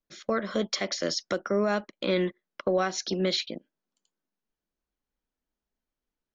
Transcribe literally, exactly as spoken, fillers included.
Fort Hood, Texas, but grew up in Pewaukee, Michigan.